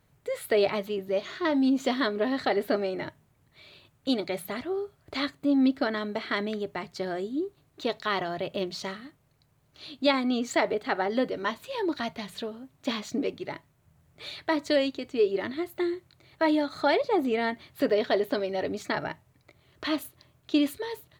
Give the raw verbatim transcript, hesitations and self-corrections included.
دوستای عزیز همیشه همراه خاله سمینا، این قصه رو تقدیم میکنم به همه بچه‌هایی که قرار امشب یعنی شب تولد مسیح مقدس رو جشن بگیرن. بچه‌هایی که توی ایران هستن و یا خارج از ایران صدای خاله سمینا رو میشنون. پس کریسمس